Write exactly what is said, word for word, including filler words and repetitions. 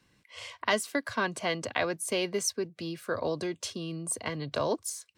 As for content, I would say this would be for older teens and adults.